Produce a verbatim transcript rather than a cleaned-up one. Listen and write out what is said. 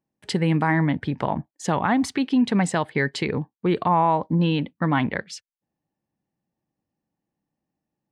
to the environment, people. So I'm speaking to myself here too. We all need reminders.